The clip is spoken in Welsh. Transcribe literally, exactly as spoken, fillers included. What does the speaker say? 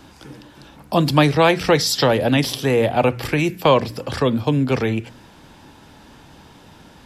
Ond mae rhai rhwystrau yn eu lle ar y prif ffordd rhwng Hwngari